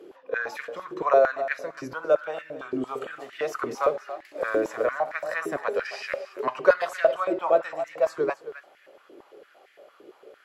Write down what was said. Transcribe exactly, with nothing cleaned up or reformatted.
Euh, surtout pour la, les personnes qui se donnent la peine de nous offrir des pièces comme ça, euh, c'est vraiment pas très sympatoche. En tout cas, merci à toi et tu auras ta dédicace le vingt.